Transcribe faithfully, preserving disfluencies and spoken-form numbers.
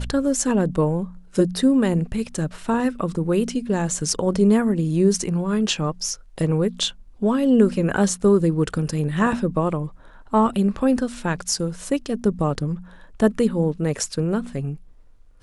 After the salad bowl, the two men picked up five of the weighty glasses ordinarily used in wine shops, and which, while looking as though they would contain half a bottle, are in point of fact so thick at the bottom that they hold next to nothing.